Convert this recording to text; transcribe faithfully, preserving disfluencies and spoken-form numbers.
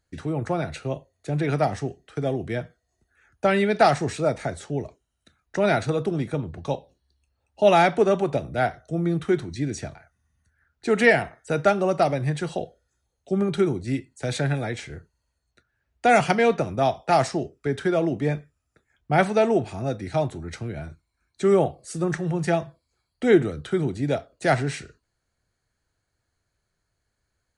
企图用装甲车将这棵大树推到路边，但是因为大树实在太粗了，装甲车的动力根本不够，后来不得不等待工兵推土机的前来。就这样，在耽搁了大半天之后，工兵推土机才姗姗来迟。但是还没有等到大树被推到路边，埋伏在路旁的抵抗组织成员就用四灯冲锋枪对准推土机的驾驶室。